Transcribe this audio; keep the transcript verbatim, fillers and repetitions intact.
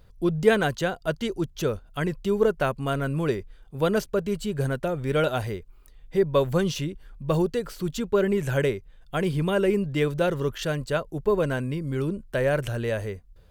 उद्यानाच्या अतिउच्च आणि तीव्र तापमानांमुळे वनस्पतीची घनता विरळ आहे, हे बव्हंशी बहुतेक सूचीपर्णी झाडे आणि हिमालयीन देवदार वृक्षांच्या उपवनांनी मिळून तयार झाले आहे.